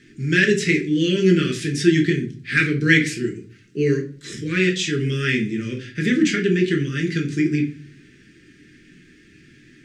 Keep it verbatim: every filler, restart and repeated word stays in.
meditate long enough until you can have a breakthrough or quiet your mind, you know. Have you ever tried to make your mind completely